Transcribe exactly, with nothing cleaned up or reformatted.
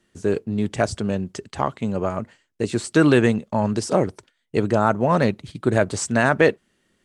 the New Testament talking about, that you're still living on this earth. If God wanted, he could have just snapped it